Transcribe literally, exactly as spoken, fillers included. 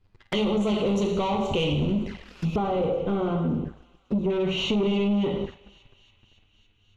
And it was like, it was a golf game, but um, you're shooting